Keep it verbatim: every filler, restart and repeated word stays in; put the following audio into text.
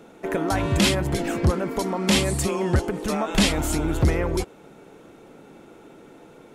Like dance beat, running for my man team, ripping through my pants seams, man. We